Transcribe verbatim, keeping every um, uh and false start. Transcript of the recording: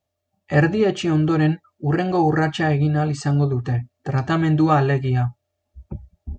Erdietsi ondoren, hurrengo urratsa egin ahal izango dute, tratamendua alegia.